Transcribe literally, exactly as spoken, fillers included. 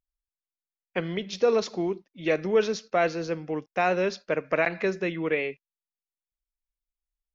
Enmig de l'escut hi ha dues espases envoltades per branques de llorer.